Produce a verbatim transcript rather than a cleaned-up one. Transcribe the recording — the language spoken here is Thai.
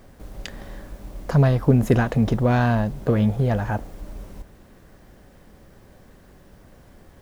ทำไมคุณศิระถึงคิดว่าตัวเองเหี้ยล่ะครับ